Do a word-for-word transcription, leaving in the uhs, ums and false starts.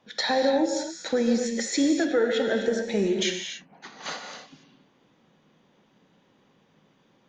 Titles, please see the version of this page